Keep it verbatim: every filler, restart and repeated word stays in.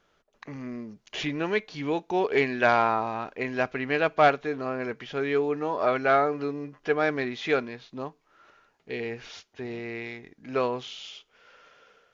Mm, si no me equivoco, en la, en la primera parte, ¿no? En el episodio uno hablaban de un tema de mediciones, ¿no? Este, los,